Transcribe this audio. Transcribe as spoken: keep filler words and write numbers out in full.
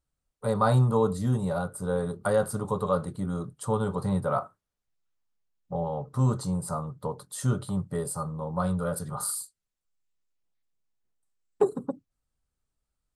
えーマインドを自由に操られる、操ることができる超能力を手に入れたら、もう、プーチンさんと習近平さんのマインドを操ります。